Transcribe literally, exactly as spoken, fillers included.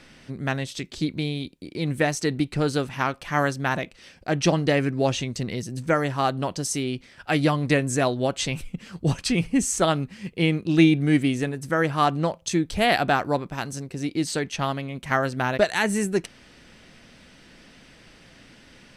managed to keep me invested because of how charismatic uh, John David Washington is. It's very hard not to see a young Denzel watching watching his son in lead movies, and it's very hard not to care about Robert Pattinson because he is so charming and charismatic. But as is the